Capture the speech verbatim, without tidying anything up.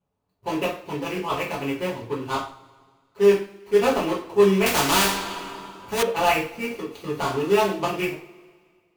ผมจะผมจะรีพอร์ตให้กับแมเนเจอร์ของคุณครับคือคือถ้าสมมติคุณไม่สามารถพูดอะไรที่สื่อสารรู้เรื่องบางที